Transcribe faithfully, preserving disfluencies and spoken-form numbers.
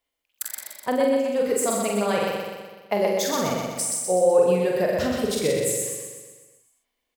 And then if you look at something like electronics, or you look at packaged goods,